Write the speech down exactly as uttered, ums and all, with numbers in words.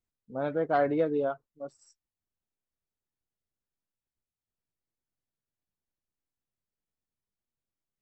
मैंने तो एक आइडिया दिया बस।